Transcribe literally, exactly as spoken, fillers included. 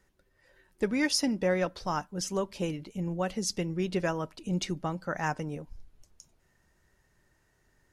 The Rierson burial plot was located in what has been redeveloped into Bunker Avenue.